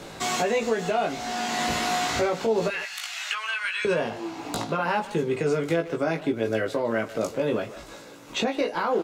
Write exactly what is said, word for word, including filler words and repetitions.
I think we're done. I gotta pull it back. Don't ever do that. But I have to because I've got the vacuum in there. It's all wrapped up. Anyway, check it out.